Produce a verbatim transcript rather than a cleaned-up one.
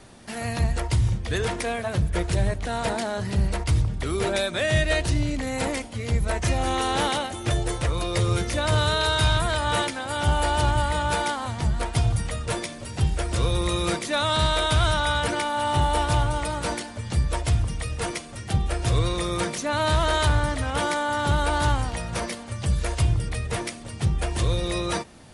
दिल तड़प के कहता है तू है मेरे जीने की वजह, ओ जाना ओ जाना ओ जाना।